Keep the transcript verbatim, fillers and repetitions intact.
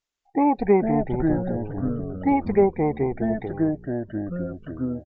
Do do do do do do do do do do do do do do do do do do do do.